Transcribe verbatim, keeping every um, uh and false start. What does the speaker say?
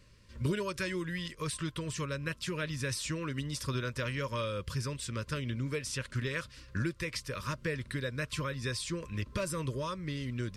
Bruno Retailleau, lui, hausse le ton sur la naturalisation. Le ministre de l'Intérieur euh, présente ce matin une nouvelle circulaire. Le texte rappelle que la naturalisation n'est pas un droit, mais une